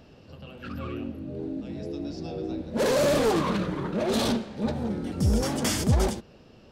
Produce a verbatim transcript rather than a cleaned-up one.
Katalowie teorią. No i jest to też nowy zakręt.